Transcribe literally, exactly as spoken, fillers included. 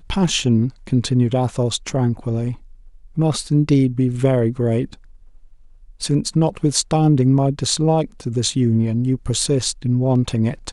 passion, continued Athos tranquilly, must indeed be very great, since notwithstanding my dislike to this union you persist in wanting it.